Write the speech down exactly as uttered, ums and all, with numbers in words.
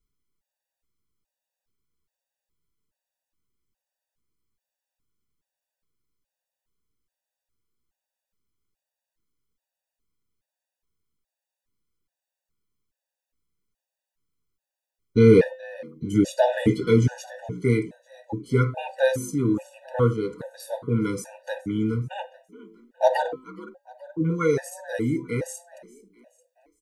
É, justamente, é justamente porque o que acontece hoje, o projeto começa e termina. Agora, como é esse aí, é